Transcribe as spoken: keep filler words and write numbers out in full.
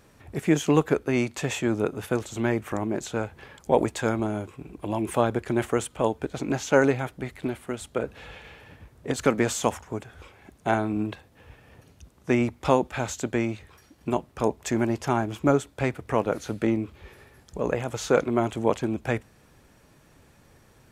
If you just look at the tissue that the filter's made from, it's a, what we term a, a long fibre coniferous pulp. It doesn't necessarily have to be coniferous, but it's got to be a softwood. And the pulp has to be not pulped too many times. Most paper products have been, well, they have a certain amount of what's in the paper.